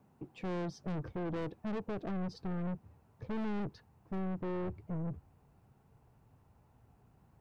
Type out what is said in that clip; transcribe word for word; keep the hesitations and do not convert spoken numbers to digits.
Pictures included Albert Einstein, Clement Greenberg, and